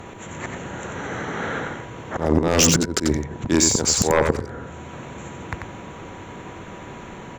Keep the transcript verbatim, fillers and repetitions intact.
Однажды ты, песня Славы.